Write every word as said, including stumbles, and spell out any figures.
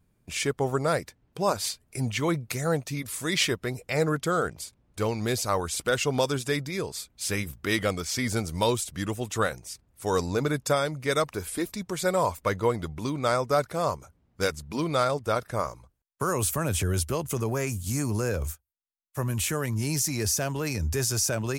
Ship overnight. Plus, enjoy guaranteed free shipping and returns. Don't miss our special Mother's Day deals. Save big on the season's most beautiful trends. For a limited time, get up to fifty percent off by going to Blue Nile dot com. That's Blue Nile dot com. Burrow's furniture is built for the way you live. From ensuring easy assembly and disassembly,